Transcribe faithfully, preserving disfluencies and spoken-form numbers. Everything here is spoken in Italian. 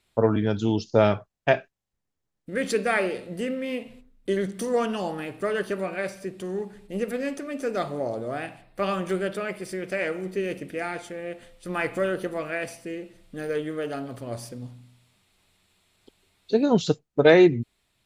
parolina giusta. Eh, Invece dai, dimmi il tuo nome, quello che vorresti tu, indipendentemente dal ruolo, eh? Però un giocatore che secondo te è utile, ti piace, insomma è quello che vorresti nella Juve l'anno prossimo. sai che non saprei